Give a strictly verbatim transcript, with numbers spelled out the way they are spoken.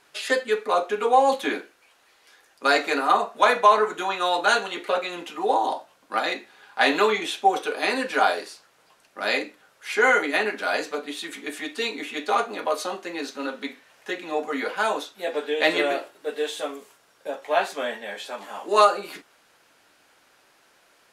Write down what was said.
shit you plug to the wall to. Like, you know, why bother with doing all that when you're plugging into the wall, right? I know you're supposed to energize, right? Sure, you energize, but if you, if you think, if you're talking about something is going to be taking over your house... Yeah, but there's, and uh, but there's some uh, plasma in there somehow. Well...